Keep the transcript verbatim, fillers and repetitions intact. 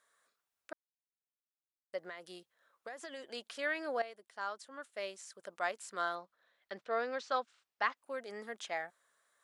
said Maggie, resolutely clearing away the clouds from her face with a bright smile, and throwing herself backward in her chair.